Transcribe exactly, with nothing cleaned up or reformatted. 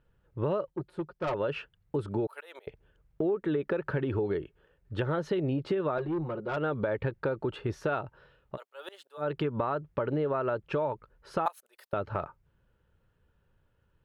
वह उत्सुकतावश उस गोखड़े में ओट लेकर खड़ी हो गई, जहाँ से नीचे वाली मर्दाना बैठक का कुछ हिस्सा और प्रवेश द्वार के बाद पड़ने वाला चौक साफ दिखता था।